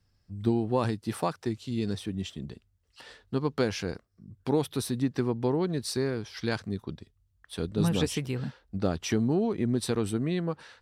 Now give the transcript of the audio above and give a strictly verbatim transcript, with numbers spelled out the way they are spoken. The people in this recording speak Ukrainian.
до уваги ті факти, які є на сьогоднішній день. Ну, по-перше, просто сидіти в обороні – це шлях нікуди. Це однозначно. Ми вже сиділи. Да. Чому? І ми це розуміємо.